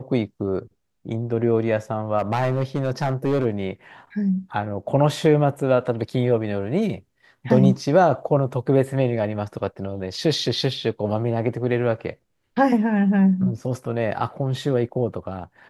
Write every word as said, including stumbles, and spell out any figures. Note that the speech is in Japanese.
く行くインド料理屋さんは、前の日のちゃんと夜に、はい。あの、この週末は、例えば金曜日の夜に、土はい。日はこの特別メニューがありますとかっていうので、シュッシュシュッシュこうまめにあげてくれるわけ。はいはいはいはうん、い。そうするとね、あ、今週は行こうとか、